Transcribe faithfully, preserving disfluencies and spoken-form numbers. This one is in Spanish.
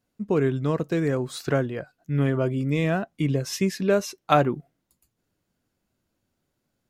Por el norte de Australia, Nueva Guinea y las islas Aru.